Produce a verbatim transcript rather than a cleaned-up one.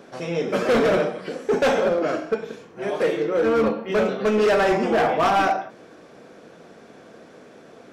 เท่หรือแบบเนี่ยเตะด้วยมันมันมีอะไรที่แบบว่า